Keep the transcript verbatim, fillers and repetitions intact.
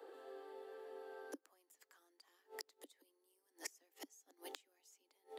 The points of contact between you and the surface on which you are seated